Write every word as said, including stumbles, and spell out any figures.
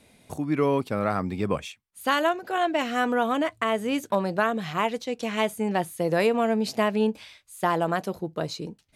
خوبی رو کنار همدیگه باشیم. سلام میکنم به همراهان عزیز. امیدوارم هر چه که هستین و صدای ما رو میشنوین سلامت و خوب باشین.